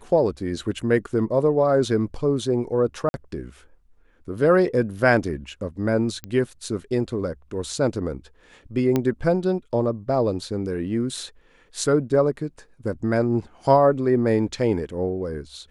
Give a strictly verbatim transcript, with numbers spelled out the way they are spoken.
qualities which make them otherwise imposing or attractive. The very advantage of men's gifts of intellect or sentiment being dependent on a balance in their use, so delicate that men hardly maintain it always.